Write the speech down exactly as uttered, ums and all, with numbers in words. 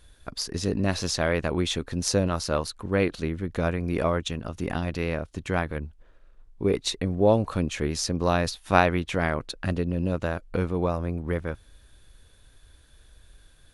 Is it necessary that we should concern ourselves greatly regarding the origin of the idea of the dragon, which in one country symbolized fiery drought and in another overwhelming river?